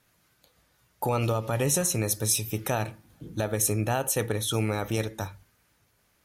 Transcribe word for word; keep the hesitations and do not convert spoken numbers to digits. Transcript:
Cuando aparece sin especificar, la vecindad se presume abierta.